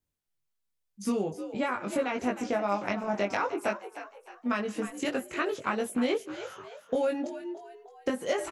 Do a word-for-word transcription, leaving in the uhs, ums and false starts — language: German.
So, ja, vielleicht hat sich aber auch einfach der Glaubenssatz manifestiert, das kann ich alles nicht. Und das ist